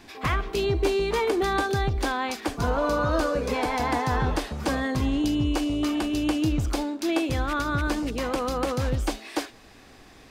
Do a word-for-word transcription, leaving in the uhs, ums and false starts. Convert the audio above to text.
Happy birthday, Malachi. Oh yeah. Feliz cumpleaños.